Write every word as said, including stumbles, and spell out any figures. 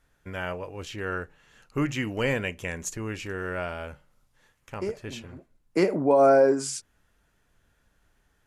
Now, what was your, who'd you win against? Who was your uh, competition? It, it was